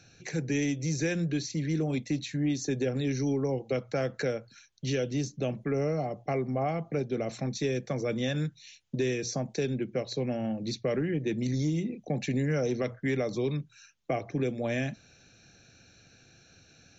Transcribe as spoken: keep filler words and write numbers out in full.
Des dizaines de civils ont été tués ces derniers jours lors d'attaques djihadistes d'ampleur à Palma, près de la frontière tanzanienne. Des centaines de personnes ont disparu et des milliers continuent à évacuer la zone par tous les moyens.